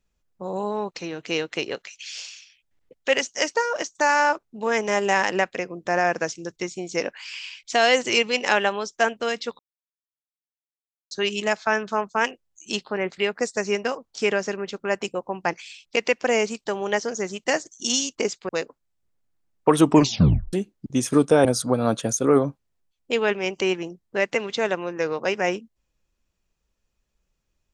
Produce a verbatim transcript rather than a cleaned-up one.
Oh, ok, ok, ok, ok. Pero es- está, está buena la, la pregunta, la verdad, siéndote sincero. Sabes, Irving, hablamos tanto de chocolate, soy la fan, fan, fan, y con el frío que está haciendo, quiero hacerme un chocolatico con pan. ¿Qué te parece si tomo unas oncecitas y después juego? Por supuesto, sí, disfruta, buenas noches, hasta luego. Igualmente, Irving, cuídate mucho, hablamos luego. Bye, bye.